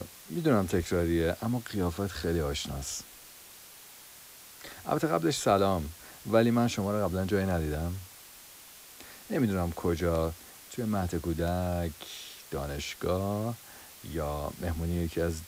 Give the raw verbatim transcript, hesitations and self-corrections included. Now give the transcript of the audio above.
میدونم تکراریه اما قیافت خیلی آشناست. البته قبلش سلام، ولی من شما رو قبلا جایی ندیدم. نمیدونم کجا، توی مهد کودک، دانشگاه یا مهمونی یکی از